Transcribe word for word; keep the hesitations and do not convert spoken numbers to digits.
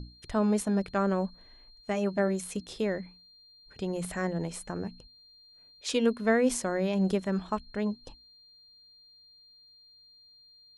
told Mister McDonald that you were very sick here, putting his hand on his stomach. She looked very sorry and gave them hot drink.